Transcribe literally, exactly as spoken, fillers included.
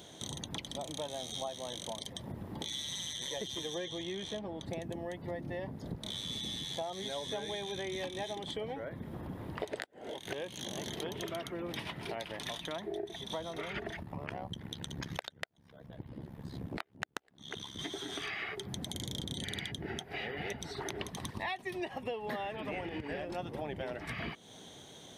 Nothing better than live line fun. You guys see the rig we're using, a little tandem rig right there. Tom, you somewhere with a uh, net, I'm assuming? That's right. Good. Nice fish. Go back right over. Alright, man. I'll try. He's right on the end. Come on out. Start that. There he is. That's another one. Another one in there. Another twenty pounder.